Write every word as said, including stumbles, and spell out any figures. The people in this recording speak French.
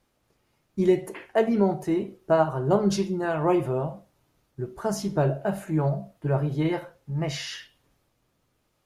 Il est alimenté par l'Angelina River, le principal affluent de la rivière Neches.